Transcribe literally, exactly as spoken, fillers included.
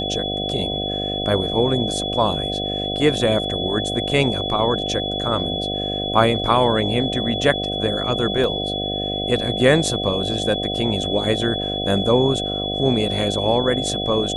to check the king by withholding the supplies, gives afterwards the king a power to check the commons by empowering him to reject their other bills. It again supposes that the king is wiser than those whom it has already supposed